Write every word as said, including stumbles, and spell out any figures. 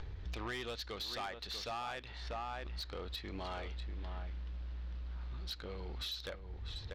Three, let's go Three, side let's to go side. Side. Let's go to my. To my. Let's go step. step